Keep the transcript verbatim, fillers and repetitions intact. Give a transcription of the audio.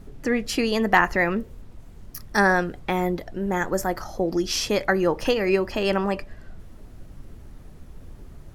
threw Chewie in the bathroom. Um, and Matt was like, holy shit, are you okay? Are you okay? And I'm like,